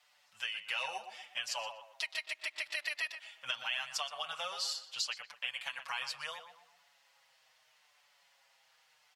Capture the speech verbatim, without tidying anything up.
they go, and it's all tick, tick, tick, tick, tick, tick, tick, tick, and then lands on one of those, just like a, any kind of prize wheel.